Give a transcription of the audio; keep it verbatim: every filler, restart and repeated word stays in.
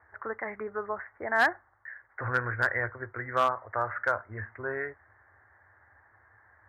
kvůli každý blbosti, ne? Z toho mi možná i jako vyplývá otázka, jestli